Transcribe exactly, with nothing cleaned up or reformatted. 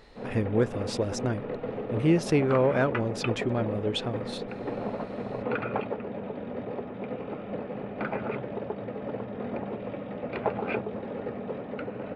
him with us last night, and he is to go at once into my mother's house.